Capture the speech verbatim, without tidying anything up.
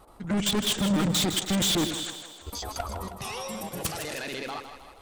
six hundred sixty-six.